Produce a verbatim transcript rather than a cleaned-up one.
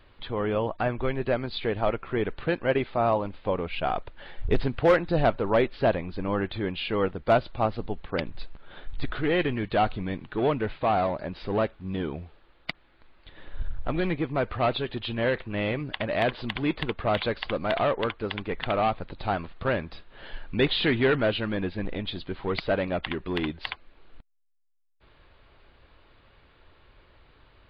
tutorial, I am going to demonstrate how to create a print-ready file in Photoshop. It's important to have the right settings in order to ensure the best possible print. To create a new document, go under File and select New. I'm going to give my project a generic name and add some bleed to the project so that my artwork doesn't get cut off at the time of print. Make sure your measurement is in inches before setting up your bleeds.